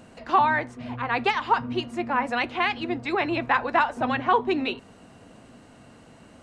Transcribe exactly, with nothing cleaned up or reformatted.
cards, and I get hot pizza, guys, and I can't even do any of that without someone helping me.